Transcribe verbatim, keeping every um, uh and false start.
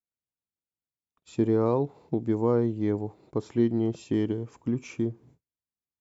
сериал убивая еву последняя серия включи